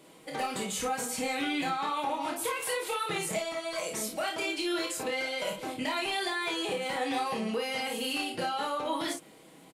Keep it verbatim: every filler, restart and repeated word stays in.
Don't you trust him? No. Texting from his ex, what did you expect? Now you're lying here knowing where he goes.